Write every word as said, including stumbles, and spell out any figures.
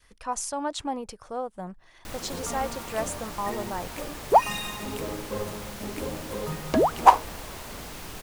It cost so much money to clothe them that she decided to dress them all alike.